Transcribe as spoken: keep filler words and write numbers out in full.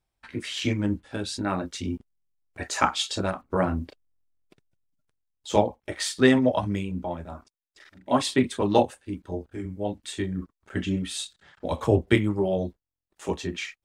of human personality attached to that brand. So I'll explain what I mean by that. I speak to a lot of people who want to produce what I call B-roll footage